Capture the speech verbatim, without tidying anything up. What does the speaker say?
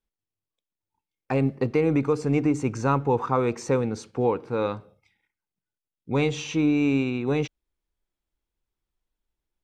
And uh, tell me, because I need this example of how you excel in a sport. Uh, when she when she